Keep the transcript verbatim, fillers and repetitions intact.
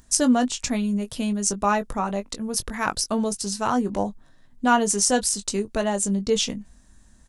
So much training that came as a byproduct and was perhaps almost as valuable, not as a substitute but as an addition.